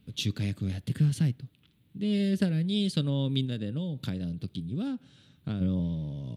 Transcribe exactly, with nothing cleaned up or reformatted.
仲介役をやってくださいと。でさらにそのみんなでの会談の時にはあの